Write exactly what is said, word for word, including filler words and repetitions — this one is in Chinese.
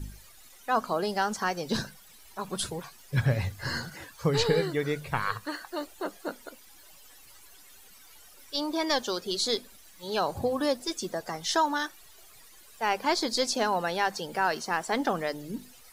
绕口令刚刚差一点就绕不出来。对，我觉得有点卡。今天的主题是：你有忽略自己的感受吗？在开始之前，我们要警告一下三种人。